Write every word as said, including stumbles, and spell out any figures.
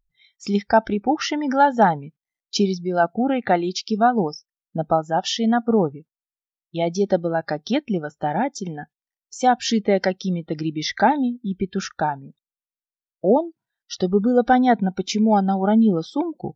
слегка припухшими глазами, через белокурые колечки волос, наползавшие на брови. И одета была кокетливо, старательно, вся обшитая какими-то гребешками и петушками. Он, чтобы было понятно, почему она уронила сумку,